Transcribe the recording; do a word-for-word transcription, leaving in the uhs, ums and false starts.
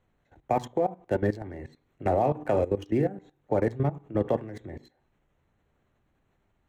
Pasqua de mes a mes, Nadal cada dos dies, Quaresma no tornes més.